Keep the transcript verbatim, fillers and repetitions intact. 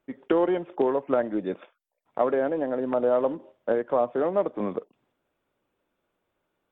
Victorian school of languages. അവിടെയാണ് ഞങ്ങൾ ഈ മലയാളം ക്ലാസ്സുകൾ നടത്തുന്നത്.